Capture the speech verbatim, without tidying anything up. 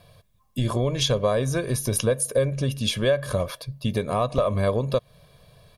Ironischerweise ist es letztendlich die Schwerkraft, die den Adler am Herunterfallen